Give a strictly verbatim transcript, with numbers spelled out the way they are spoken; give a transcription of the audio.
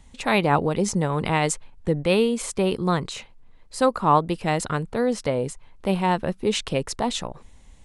tried out what is known as the Bay State Lunch, so called because on Thursdays they have a fish cake special.